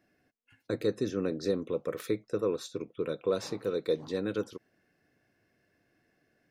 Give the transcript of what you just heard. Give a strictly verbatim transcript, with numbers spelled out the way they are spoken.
Aquest és un exemple perfecte de l'estructura clàssica d'aquest gènere trobat.